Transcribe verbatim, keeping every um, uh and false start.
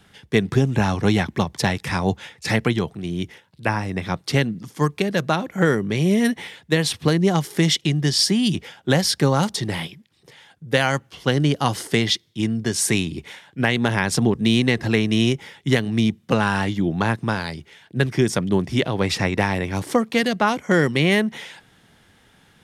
เป็นเพื่อนเราเราอยากปลอบใจเขาใช้ประโยคนี้ได้นะครับเช่น forget about her man there's plenty of fish in the sea let's go out tonight there are plenty of fish in the sea ในมหาสมุทรนี้ในทะเลนี้ยังมีปลาอยู่มากมายนั่นคือสำนวนที่เอาไว้ใช้ได้นะครับ forget about her man